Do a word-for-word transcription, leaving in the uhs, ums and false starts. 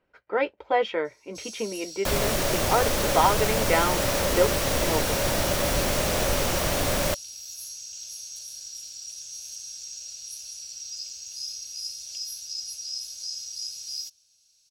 great pleasure in teaching the indigenous the art of tobogganing down built snowboards.